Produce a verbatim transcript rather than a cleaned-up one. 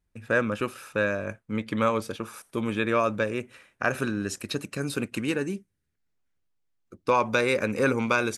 فاهم، اشوف آه، ميكي ماوس، اشوف توم وجيري، واقعد بقى ايه، عارف السكتشات الكانسون الكبيره دي، تقعد بقى ايه انقلهم بقى